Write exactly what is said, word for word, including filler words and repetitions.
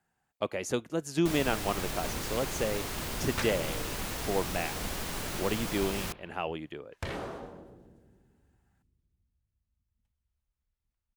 Okay, so let's zoom in on one of the classes. So let's say today for math, what are you doing and how will you do it?